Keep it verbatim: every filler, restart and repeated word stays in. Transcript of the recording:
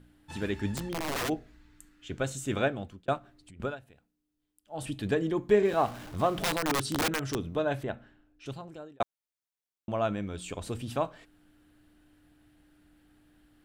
qui valait que dix millions d'euros. Je sais pas si c'est vrai, mais en tout cas, c'est une bonne affaire. Ensuite, Danilo Pereira, vingt-trois ans, lui aussi, la même chose, bonne affaire. Je suis en train de regarder là, là même sur SoFIFA.